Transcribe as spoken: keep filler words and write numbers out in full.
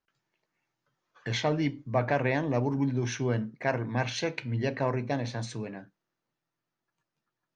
Esaldi bakarrean laburbildu zuen Karl Marxek milaka orritan esan zuena.